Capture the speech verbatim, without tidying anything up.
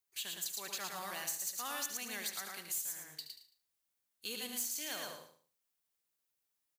for Trahares as far as wingers are concerned. Even still,